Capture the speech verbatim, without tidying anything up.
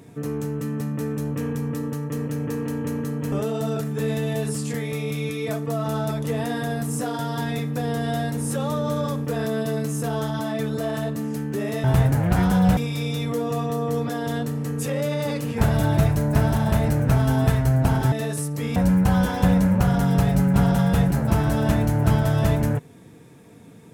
Hook this tree up against I've been so bent I've let them be romantic. I, I, I, I, this be I, I, I, I, I.